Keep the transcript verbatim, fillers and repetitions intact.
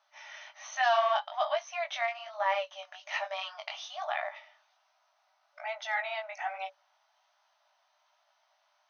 So, what was your journey like in becoming a healer? My journey in becoming a